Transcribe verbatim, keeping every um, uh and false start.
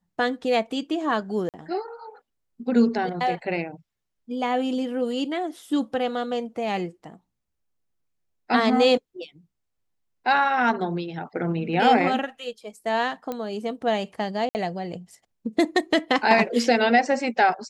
pancreatitis aguda. Bruta, no te creo. La bilirrubina supremamente alta. Ajá. Anemia. Ah, no, mija, pero mire, a ver. Mejor dicho, estaba, como dicen por ahí, cagada y el agua le. A ver, usted no necesita,